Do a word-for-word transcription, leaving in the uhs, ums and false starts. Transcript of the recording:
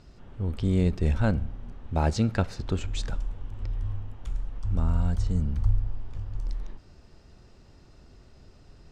여기에 대한 마진값을 또 줍시다. 마진